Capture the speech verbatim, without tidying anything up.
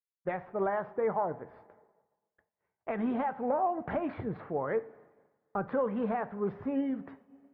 That's the last day harvest. And he hath long patience for it, until he hath received